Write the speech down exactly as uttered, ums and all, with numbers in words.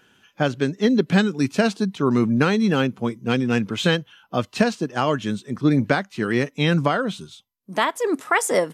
has been independently tested to remove ninety-nine point nine nine percent of tested allergens, including bacteria and viruses. That's impressive.